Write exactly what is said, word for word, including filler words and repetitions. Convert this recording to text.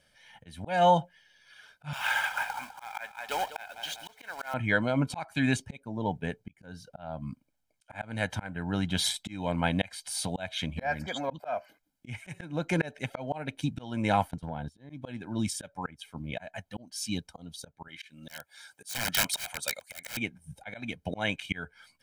as well. Uh, I, I don't, uh, just looking around here, I mean, I'm going to talk through this pick a little bit because um, I haven't had time to really just stew on my next selection here. Yeah, it's getting a little tough. Looking at if I wanted to keep building the offensive line, is there anybody that really separates for me? I, I don't see a ton of separation there that sort of jumps off. It's like, okay, I gotta get, I gotta get blank here.